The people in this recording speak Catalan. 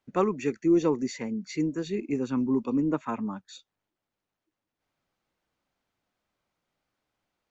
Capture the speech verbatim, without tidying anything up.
El principal objectiu és el disseny, síntesi i desenvolupament de fàrmacs.